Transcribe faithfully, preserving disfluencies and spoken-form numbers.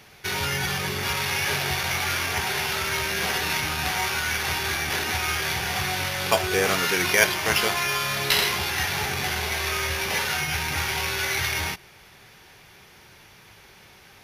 Top there on a bit of gas pressure.